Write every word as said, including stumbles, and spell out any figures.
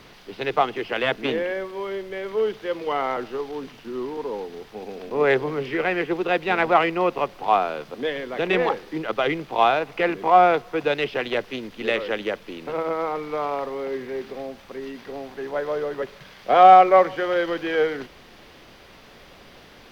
Et ce n'est pas M. Chaléapine. Mais oui, mais vous, c'est moi, je vous jure. Oui, vous me jurez, mais je voudrais bien avoir une autre preuve. Mais laquelle? Donnez-moi une, bah, une preuve. Quelle oui. preuve peut donner Chaléapine qu'il oui. est Chaléapine? Alors, oui, j'ai compris, compris. Oui, oui, oui, oui. Alors, je vais vous dire...